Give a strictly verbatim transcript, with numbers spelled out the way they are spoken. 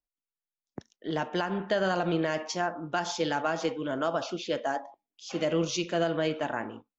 La planta de laminatge va ser la base d'una nova societat siderúrgica del Mediterrani.